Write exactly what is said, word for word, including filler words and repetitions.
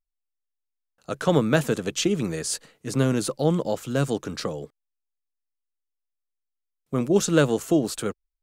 A common method of achieving this is known as on-off level control. When water level falls to a